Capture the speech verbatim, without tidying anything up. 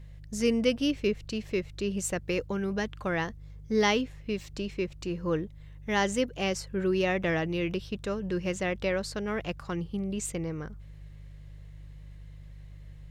জিন্দেগী fifty fifty হিচাপে অনুবাদ কৰা লাইফ ফিফটি ফিফটি হ'ল ৰাজীৱ এছ ৰুইয়াৰ দ্বাৰা নিৰ্দেশিত দুহেজাৰ তেৰ চনৰ এখন হিন্দী চিনেমা।